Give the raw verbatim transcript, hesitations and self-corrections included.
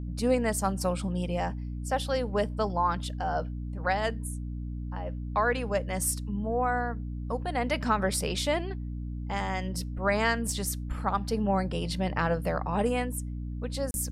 doing this on social media, especially with the launch of Threads. I've already witnessed more open-ended conversation and brands just prompting more engagement out of their audience, which is